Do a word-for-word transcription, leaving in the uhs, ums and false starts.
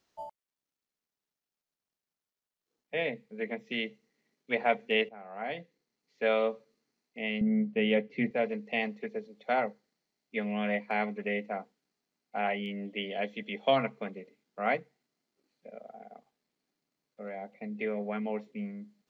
Okay, as you can see, we have data, right? So in the year two thousand ten, two thousand twelve, you only have the data uh, in the I C P Horner quantity, right? So, uh, sorry, I can do one more thing